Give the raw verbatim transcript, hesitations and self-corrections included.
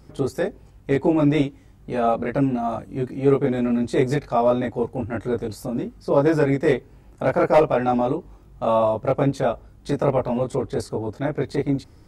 చూస్తే ఎక్కువ మంది బ్రిటన్ యూరోపియన్ యూనియన్ నుంచి ఎగ్జిట్ కావాలని కోరుకుంటున్నట్లుగా తెలుస్తుంది. సో అదే జరిగితే రకరకాల పరిణామాలు ప్రపంచ చిత్రపటంలో చోటు చేసుకోబోతున్నాయి. ప్రత్యేకించి